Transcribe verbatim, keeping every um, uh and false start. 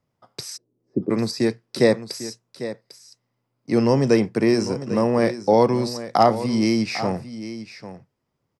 se pronuncia Caps. E o nome da empresa não é Horus Aviation.